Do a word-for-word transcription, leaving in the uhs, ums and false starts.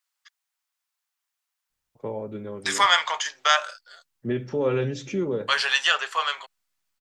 Encore donner envie, Des fois, ouais. même quand tu te bats, Mais pour euh, la muscu, ouais. ouais, j'allais dire, des fois, même quand